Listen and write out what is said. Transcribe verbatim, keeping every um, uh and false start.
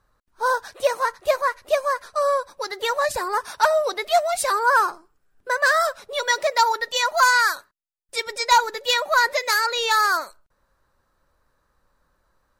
啊，电话电话电话！哦，我的电话响了！哦，我的电话响了！妈妈，你有没有看到我的电话？知不知道我的电话在哪里啊？